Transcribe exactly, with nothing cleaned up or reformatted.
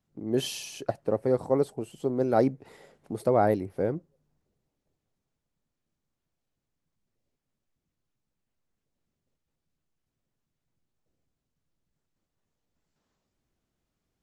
مش احترافية خالص، خصوصا من لعيب في مستوى عالي، فاهم؟